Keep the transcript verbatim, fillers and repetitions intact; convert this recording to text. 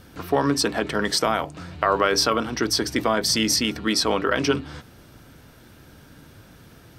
performance and head-turning style, powered by a seven hundred sixty-five c c three-cylinder engine,